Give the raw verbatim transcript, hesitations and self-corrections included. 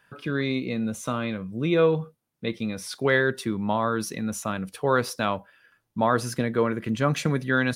Mercury in the sign of Leo, making a square to Mars in the sign of Taurus. Now, Mars is going to go into the conjunction with Uranus